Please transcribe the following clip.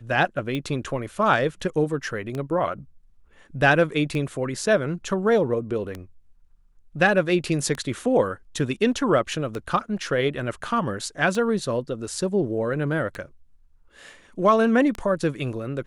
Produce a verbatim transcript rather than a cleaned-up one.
that of eighteen twenty-five to overtrading abroad, that of eighteen forty-seven to railroad building, that of eighteen sixty-four to the interruption of the cotton trade and of commerce as a result of the Civil War in America. While in many parts of England the